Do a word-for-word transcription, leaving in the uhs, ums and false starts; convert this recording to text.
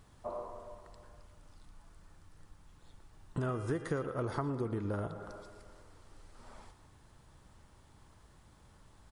Now dhikr, alhamdulillah,